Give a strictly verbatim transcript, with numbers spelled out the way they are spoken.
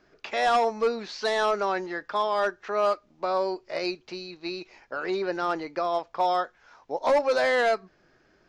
Cal Moose sound on your car, truck, boat, A T V, or even on your golf cart? Well, over there